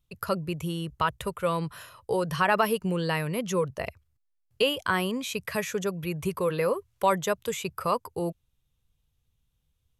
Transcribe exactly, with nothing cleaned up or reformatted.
শিক্ষকবিধি, পাঠ্যক্রম ও ধারাবাহিক মূল্যায়নে জোর দেয়। এই আইন শিক্ষার সুযোগ বৃদ্ধি করলেও পর্যাপ্ত শিক্ষক ও